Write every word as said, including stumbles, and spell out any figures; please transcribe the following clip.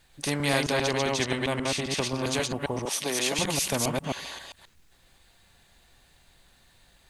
Gittiğim yerde acaba cebimden bir şey çalınacak mı korkusu da yaşamak istemem.